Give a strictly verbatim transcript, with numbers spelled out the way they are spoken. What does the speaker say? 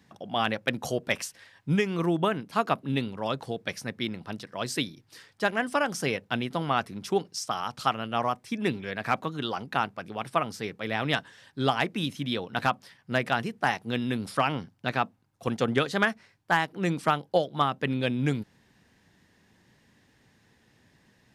ออกมาเนี่ยเป็นโคเปกซ์หนึ่งรูเบิลเท่ากับหนึ่งร้อยโคเปกซ์ในปีหนึ่งพันเจ็ดร้อยสี่จากนั้นฝรั่งเศสอันนี้ต้องมาถึงช่วงสาธารณรัฐที่หนึ่งเลยนะครับก็คือหลังการปฏิวัติฝรั่งเศสไปแล้วเนี่ยหลายปีทีเดียวนะครับในการที่แตกเงินหนึ่งฟรังนะครับคนจนเยอะใช่ไหมแตกหนึ่งฟรังออกมาเป็นเงินหนึ่ง